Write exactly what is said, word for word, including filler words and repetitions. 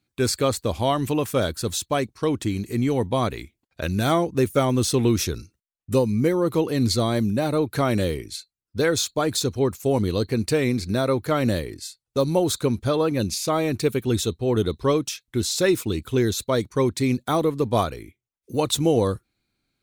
discussed the harmful effects of spike protein in your body, and now they found the solution. The miracle enzyme nattokinase. Their spike support formula contains nattokinase, the most compelling and scientifically supported approach to safely clear spike protein out of the body. What's more,